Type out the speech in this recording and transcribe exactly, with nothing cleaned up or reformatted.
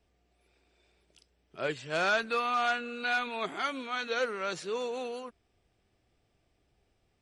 أشهد أن محمدًا رسول